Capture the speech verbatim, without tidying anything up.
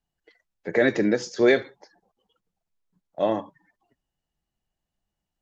فكانت الناس وهي بت- اه